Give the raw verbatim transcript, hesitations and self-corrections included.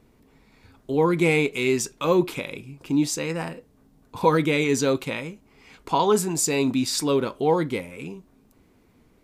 Orge is okay. Can you say that? Orge is okay. Paul isn't saying be slow to orge.